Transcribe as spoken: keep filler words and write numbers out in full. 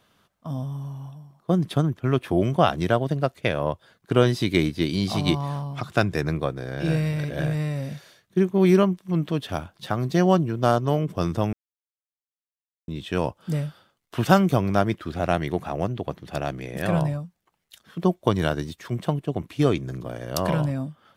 어. 그건 저는 별로 좋은 거 아니라고 생각해요. 그런 식의 이제 인식이 아. 확산되는 거는. 예. 예. 예. 그리고 이런 부분도 자 장제원, 윤한홍, 권성이죠. 네. 부산, 경남이 두 사람이고 강원도가 두 사람이에요. 그러네요. 수도권이라든지 충청 쪽은 비어 있는 거예요. 그러네요.